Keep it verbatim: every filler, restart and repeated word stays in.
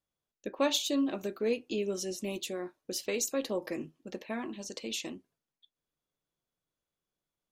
The question of the great eagle's nature was faced by Tolkien with apparent hesitation.